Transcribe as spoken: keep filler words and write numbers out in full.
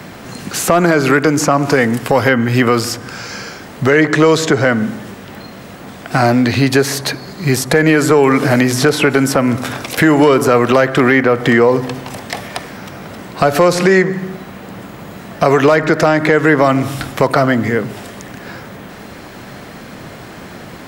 son has written something for him. He was very close to him. And he just, he's ten years old, and he's just written some few words I would like to read out to you all. I firstly, I would like to thank everyone for coming here.